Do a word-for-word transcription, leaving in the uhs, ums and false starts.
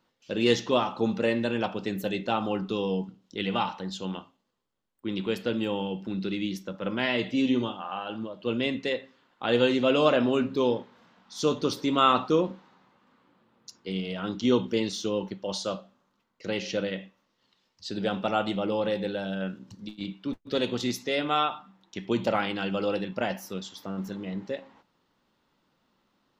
riesco a comprenderne la potenzialità molto elevata, insomma. Quindi questo è il mio punto di vista. Per me Ethereum attualmente a livello di valore è molto sottostimato e anch'io penso che possa crescere, se dobbiamo parlare di valore del, di tutto l'ecosistema, che poi traina il valore del prezzo sostanzialmente.